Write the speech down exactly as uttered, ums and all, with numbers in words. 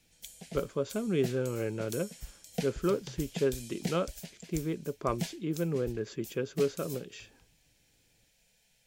But for some reason or another, the float switches did not activate the pumps even when the switches were submerged.